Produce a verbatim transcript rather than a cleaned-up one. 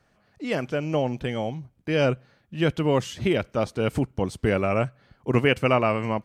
egentligen någonting om. Det är Göteborgs hetaste fotbollsspelare. Och då vet väl alla vem man